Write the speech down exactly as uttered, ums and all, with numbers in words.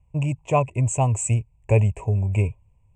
ꯒꯤ ꯆꯥꯛ ꯏꯟꯁꯥꯡꯁꯤ ꯀꯔꯤ ꯊꯣꯡꯉꯨꯒꯦ?